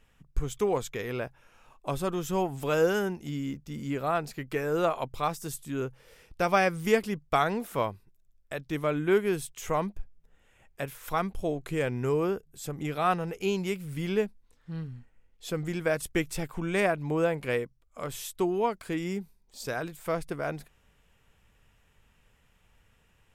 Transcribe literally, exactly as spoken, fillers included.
på stor skala. Og så du så vreden i de iranske gader og præstestyret. Der var jeg virkelig bange for, at det var lykkedes Trump at fremprovokere noget, som iranerne egentlig ikke ville, mm. som ville være et spektakulært modangreb og store krige, særligt første verdenskrig.